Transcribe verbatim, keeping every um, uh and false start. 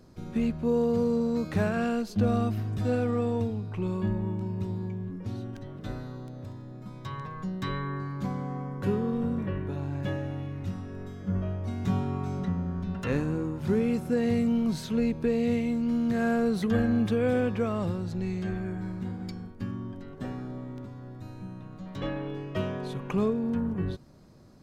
People cast off their old clothes. Goodbye. Everything's sleeping as winter draws near. So close